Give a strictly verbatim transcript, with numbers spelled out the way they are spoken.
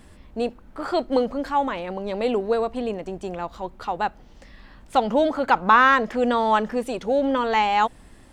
นี่ก็คือมึงเพิ่งเข้าใหม่อะมึงยังไม่รู้เว้ยว่าพี่ลินอะจริงๆแล้วเขาเขาแบบสองทุ่มคือกลับบ้านคือนอนคือสี่ทุ่มนอนแล้ว